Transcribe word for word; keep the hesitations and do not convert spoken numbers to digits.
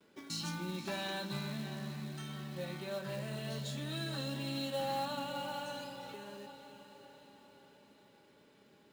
시간은 해결해 주리라.